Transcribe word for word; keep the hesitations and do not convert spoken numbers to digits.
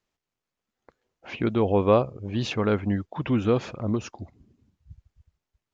Fiodorova vit sur l'avenue Koutouzov à Moscou.